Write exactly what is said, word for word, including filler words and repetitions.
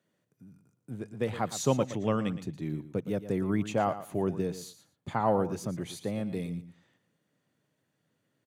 th they have so much learning to do, but yet they reach out for this power, this understanding.